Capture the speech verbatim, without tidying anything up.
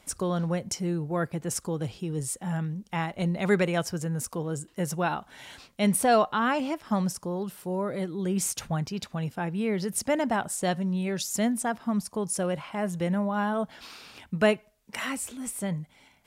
school and went to work at the school that he was um, at, and everybody else was in the school as, as well. And so I have homeschooled for at least twenty, twenty-five years. It's been about seven years since I've homeschooled, so it has been a while. But guys, listen,